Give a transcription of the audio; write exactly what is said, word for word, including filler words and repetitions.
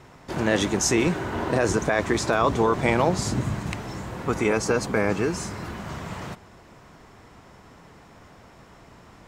And as you can see, it has the factory style door panels with the S S badges.